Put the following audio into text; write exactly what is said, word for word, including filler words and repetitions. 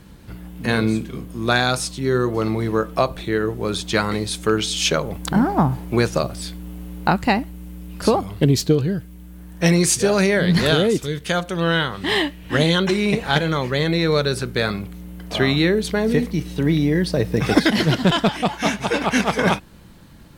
And last year when we were up here was Johnny's first show oh. with us. Okay, cool. So, and he's still here. And he's still yeah. here, yes. We've kept him around. Randy, I don't know, Randy, what has it been? Three uh, years, maybe? fifty-three years, I think it's.